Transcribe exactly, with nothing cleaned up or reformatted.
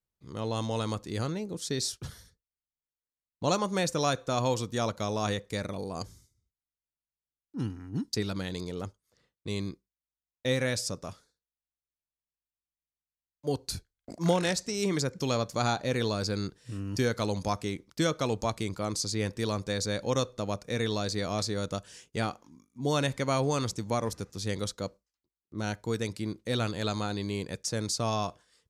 Me ollaan molemmat ihan niinku siis... molemmat meistä laittaa housut jalkaan lahje kerrallaan. Mm-hmm. Sillä meiningillä. Niin ei ressata. Mut monesti ihmiset tulevat vähän erilaisen mm. työkalupakin, työkalupakin kanssa siihen tilanteeseen, odottavat erilaisia asioita. Ja mua on ehkä vähän huonosti varustettu siihen, koska mä kuitenkin elän elämääni niin, että sen saa